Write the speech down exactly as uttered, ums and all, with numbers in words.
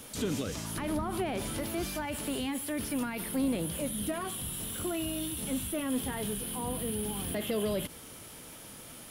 Instantly. I love it. This is like the answer to my cleaning. It dusts, cleans, and sanitizes all in one. I feel really